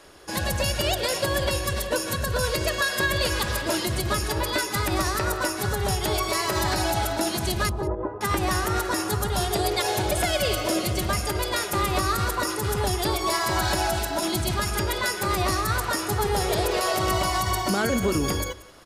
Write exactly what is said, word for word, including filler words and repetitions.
Marun Buru.